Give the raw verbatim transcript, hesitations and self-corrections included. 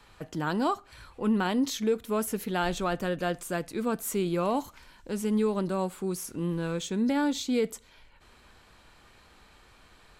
Langer und manch lügt was vielleicht alt seit über zehn Jahren Senioren da auf Fuß in Schönberg schied